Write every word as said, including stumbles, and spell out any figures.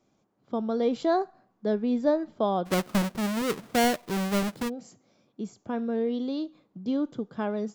for Malaysia the reason for the continued fall in rankings is primarily due to currency